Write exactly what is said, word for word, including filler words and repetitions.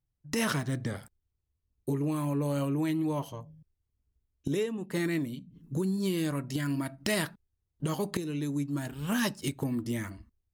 dek adada olwango loyo lweny woko. Lee mukene ni gunyero dyang matek dok okelo lewic marac i kom dyang.